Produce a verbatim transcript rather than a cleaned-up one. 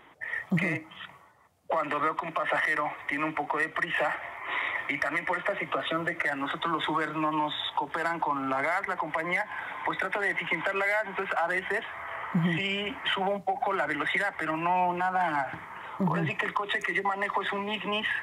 uh-huh. que cuando veo que un pasajero tiene un poco de prisa, y también por esta situación de que a nosotros los Uber no nos cooperan con la gas, la compañía, pues trata de eficientar la gas, entonces a veces uh-huh. sí subo un poco la velocidad, pero no nada... Uh-huh. Ahora sí que el coche que yo manejo es un Ignis